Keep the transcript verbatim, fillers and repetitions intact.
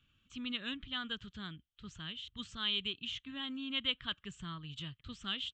timini ön planda tutan TUSAŞ, bu sayede iş güvenliğine de katkı sağlayacak. TUSAŞ,